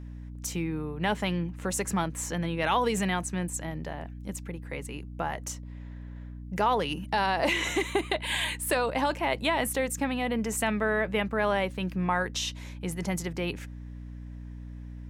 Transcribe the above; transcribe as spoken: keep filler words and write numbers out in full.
to nothing for six months, and then you get all these announcements, and uh, it's pretty crazy. But golly. Uh, so Hellcat, yeah, it starts coming out in December. Vampirella, I think March is the tentative date.